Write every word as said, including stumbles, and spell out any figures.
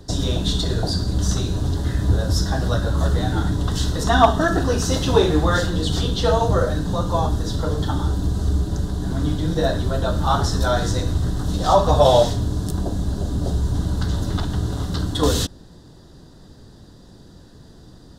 T H two, so we can see. That's kind of like a carbanion. It's now perfectly situated where it can just reach over and pluck off this proton. And when you do that, you end up oxidizing the alcohol to a